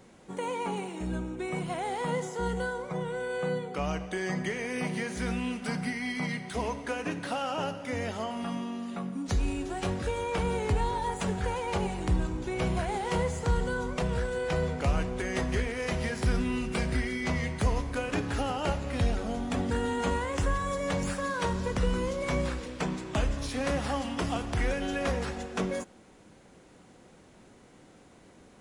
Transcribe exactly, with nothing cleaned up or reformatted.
लंबी है सनम, काटेंगे ये जिंदगी ठोकर खा के हम, जीवन के रास्ते लंबी है सनम, काटेंगे ये जिंदगी ठोकर खा के हम, साथ अकेले अच्छे हम अकेले।